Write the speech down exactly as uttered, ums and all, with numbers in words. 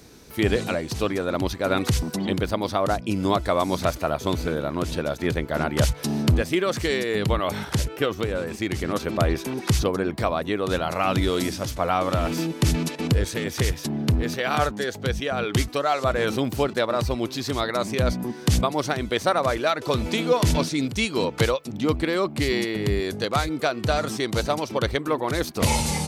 refiere a la historia de la música dance. Empezamos ahora y no acabamos hasta las once de la noche, las diez en Canarias. Deciros que, bueno, ¿qué os voy a decir que no sepáis sobre el caballero de la radio y esas palabras? Ese, ese, ese arte especial. Víctor Álvarez, un fuerte abrazo, muchísimas gracias. Vamos a empezar a bailar contigo o sin tigo, pero yo creo que te va a encantar si empezamos, por ejemplo, con esto.